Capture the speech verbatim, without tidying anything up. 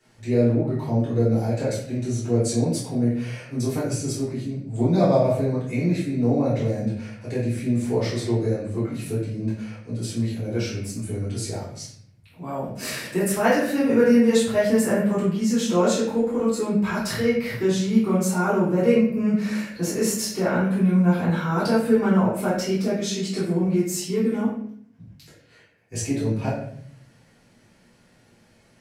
Dialoge kommt oder eine alltagsbedingte Situationskomik. Insofern ist es wirklich ein wunderbarer Film und ähnlich wie Nomadland hat er die vielen Vorschusslorbeeren wirklich verdient und ist für mich einer der schönsten Filme des Jahres. Wow. Der zweite Film, über den wir sprechen, ist eine portugiesisch-deutsche Koproduktion, Patrick, Regie Gonzalo Weddington. Das ist der Ankündigung nach ein harter Film, eine Opfer-Täter-Geschichte. Worum geht es hier genau? Es geht um Pat